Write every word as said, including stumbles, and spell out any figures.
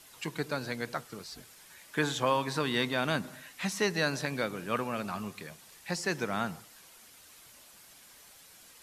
좋겠다는 생각이 딱 들었어요. 그래서 저기서 얘기하는 헤세드에 대한 생각을 여러분하고 나눌게요. 헤세드란